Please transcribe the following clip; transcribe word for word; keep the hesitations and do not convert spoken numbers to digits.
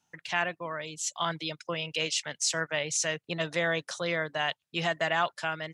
categories on the employee engagement survey. So, you know, very clear that you had that outcome. And